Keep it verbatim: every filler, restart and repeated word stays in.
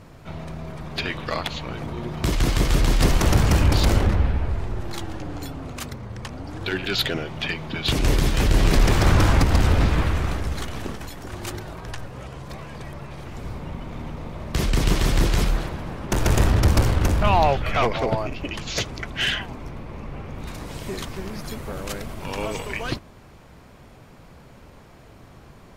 Take rock slide. They're just gonna take this one. Oh, come on. Dude, he's too far away. Oh,